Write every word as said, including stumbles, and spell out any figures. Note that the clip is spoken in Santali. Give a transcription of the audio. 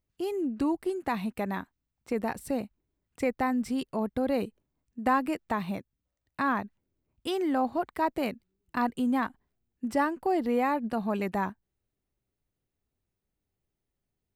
ᱤᱧ ᱫᱩᱠ ᱤᱧ ᱛᱟᱦᱮᱸ ᱠᱟᱱᱟ ᱪᱮᱫᱟᱜ ᱥᱮ ᱪᱮᱛᱟᱱ ᱡᱷᱤᱡ ᱚᱴᱳᱨᱮᱭ ᱫᱟᱜ ᱮᱫ ᱛᱟᱦᱮᱸᱫ ᱟᱨ ᱤᱧ ᱞᱚᱦᱚᱫ ᱠᱟᱛᱮᱫ ᱟᱨ ᱤᱧᱟᱹᱜ ᱡᱟᱝ ᱠᱚᱭ ᱨᱮᱭᱟᱲ ᱫᱚᱦᱚ ᱞᱮᱫᱟ ᱾